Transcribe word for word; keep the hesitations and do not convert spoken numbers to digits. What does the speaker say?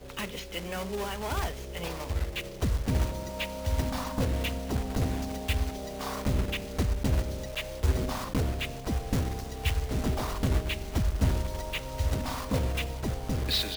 I just didn't know who I was anymore.